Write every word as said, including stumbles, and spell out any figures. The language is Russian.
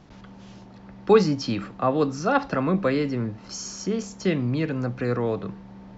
Позитив. А вот завтра мы поедем в Сесте мир на природу.